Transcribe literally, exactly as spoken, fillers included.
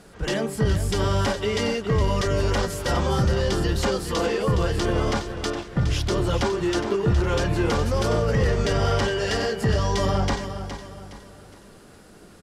Принцесса и горы, Растаман везде все свое возьмет, что забудет, украдет, но время